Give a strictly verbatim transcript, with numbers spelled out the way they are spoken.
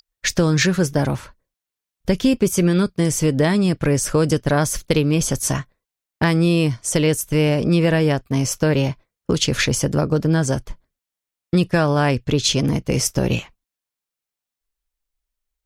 что он жив и здоров. Такие пятиминутные свидания происходят раз в три месяца. Они — следствие невероятной истории, случившейся два года назад. Николай — причина этой истории.